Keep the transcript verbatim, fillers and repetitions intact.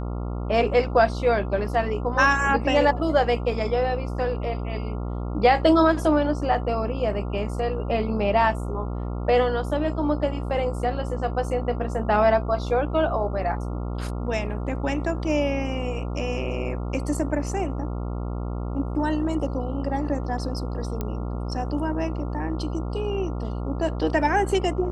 El, el kwashiorkor, o sea, como ah, yo tenía la duda de que ya yo había visto el, el, el, ya tengo más o menos la teoría de que es el, el merasmo, pero no sabía cómo que diferenciarlo si esa paciente presentaba era kwashiorkor o merasmo. Bueno, te cuento que eh, este se presenta actualmente con un gran retraso en su crecimiento. O sea, tú vas a ver que tan chiquitito. Tú te, tú te vas a decir que tú